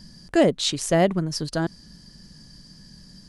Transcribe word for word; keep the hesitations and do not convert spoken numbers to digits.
"Good," she said when this was done.